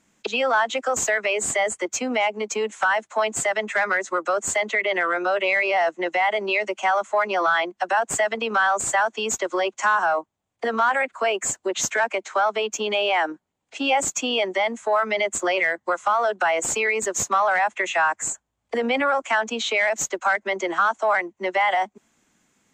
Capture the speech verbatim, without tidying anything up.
Geological Surveys says the two magnitude five point seven tremors were both centered in a remote area of Nevada near the California line, about seventy miles southeast of Lake Tahoe. The moderate quakes, which struck at twelve eighteen a m P S T and then four minutes later, were followed by a series of smaller aftershocks. The Mineral County Sheriff's Department in Hawthorne, Nevada,